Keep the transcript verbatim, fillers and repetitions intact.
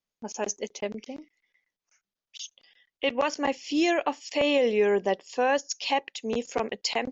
Was heißt attempting? It was my fear of failure that first kept me from attempting